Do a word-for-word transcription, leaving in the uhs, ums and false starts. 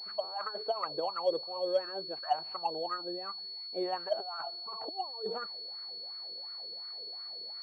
order stuff. I don't know what the Polaroid is, just ask someone older than you. And uh, the Polaroids are